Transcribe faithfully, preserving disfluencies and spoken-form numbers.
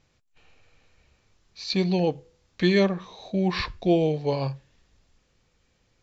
село перхушково